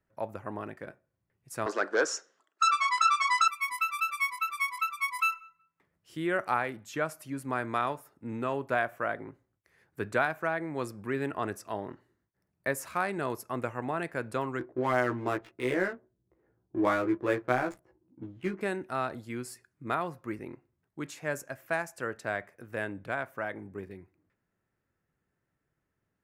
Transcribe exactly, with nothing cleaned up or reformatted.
of the harmonica. It sounds like this. Here I just use my mouth, no diaphragm. The diaphragm was breathing on its own. As high notes on the harmonica don't require much air while you play fast, you can uh, use mouth breathing, which has a faster attack than diaphragm breathing.